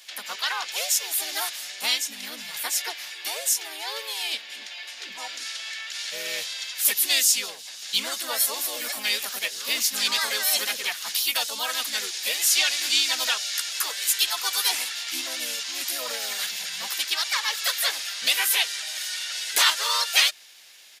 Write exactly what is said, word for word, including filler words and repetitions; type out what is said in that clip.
心を天使にするの。天使のように優しく、天使のように。えー、説明しよう。妹は想像力が豊かで、天使のイメトレをするだけで吐き気が止まらなくなる天使アレルギーなのだ。これ式のことで今に見ておれ。目的はただ一つ。目指せ打倒天